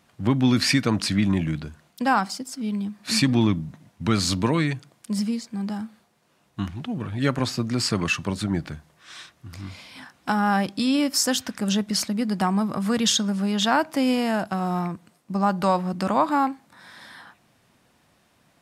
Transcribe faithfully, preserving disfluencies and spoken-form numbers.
Ви були всі там цивільні люди? Так, да, всі цивільні. Всі угу. були без зброї? Звісно, так. Да. Добре. Я просто для себе, щоб розуміти. Угу. А, і все ж таки вже після обіду, да, ми вирішили виїжджати. А, була довга дорога.